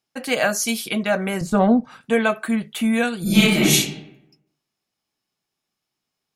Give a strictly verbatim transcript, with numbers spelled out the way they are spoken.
er sich in der Maison de la Culture Yiddish.